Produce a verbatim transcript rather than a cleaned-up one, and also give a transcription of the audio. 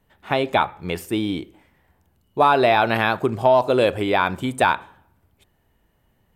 ให้กับเมสซี่ว่าแล้วนะฮะคุณพ่อก็เลยพยายามที่จะ